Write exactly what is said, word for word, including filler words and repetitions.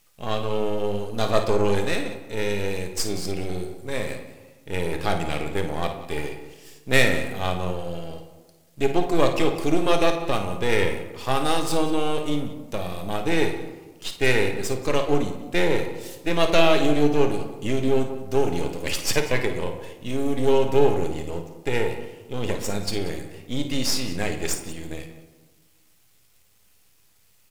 あの長瀞へね、えー、通ずるね、えー、ターミナルでもあってね、あので僕は今日車だったので花園インターまで来て、そこから降りて、でまた有料道路有料道路とか言っちゃったけど有料道路に乗ってよんひゃくさんじゅうえん イーティーシー ないですっていうね。